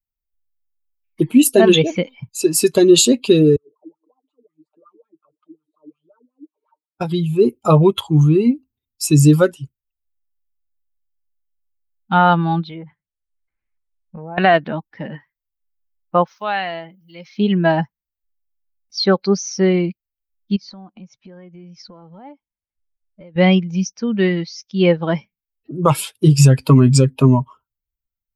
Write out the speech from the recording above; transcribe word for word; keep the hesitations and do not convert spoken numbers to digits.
Et puis, c'est un, ah, échec, c'est, c'est un échec euh, arriver à retrouver ses évadés. Ah mon Dieu. Voilà, donc euh, parfois euh, les films, euh, surtout ceux qui sont inspirés des histoires vraies, eh ben ils disent tout de ce qui est vrai. Bah, exactement, exactement.